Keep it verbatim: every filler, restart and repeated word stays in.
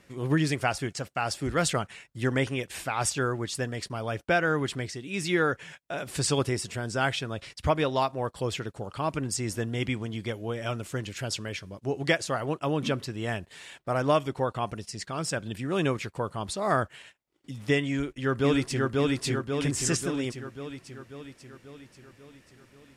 we're using fast food. It's a fast food restaurant. You're making it faster, which then makes my life better, which makes it easier, uh, facilitates the transaction. Like it's probably a lot more closer to core competencies than maybe when you get way on the fringe of transformational. But we'll, we'll get, sorry, I won't, I won't jump to the end, but I love the core competencies concept. And if you really know what your core comps are, then you, your ability to, your ability to, your ability consistently, to, your ability to, your ability to, your ability to, your ability to, your ability to,